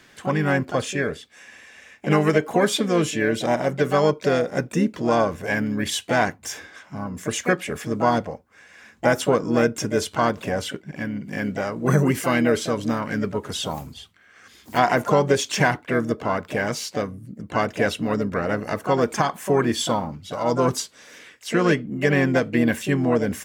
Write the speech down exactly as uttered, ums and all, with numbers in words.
twenty-nine plus years. And over the course of those years, I've developed a, a deep love and respect um, for Scripture, for the Bible. That's what led to this podcast and, and uh, where we find ourselves now in the book of Psalms. I've called this chapter of the podcast, of the podcast More Than Bread, I've, I've called it Top forty Psalms, although it's it's really going to end up being a few more than